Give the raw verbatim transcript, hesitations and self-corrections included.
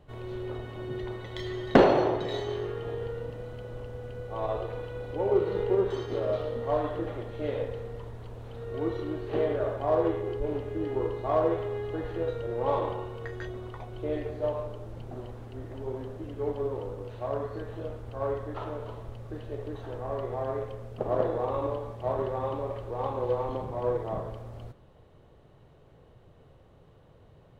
Uh, what was this first? Uh, Harley Christian chant. Most of this chant are Harley, only three words: Harley, Krishna, and Rama. The chant itself, we will repeat it over and over. Hare Krishna, Hare Krishna, Krishna Krishna, Hare Hare, Hare Rama, Hare Rama, Rama Rama, Hare Hare.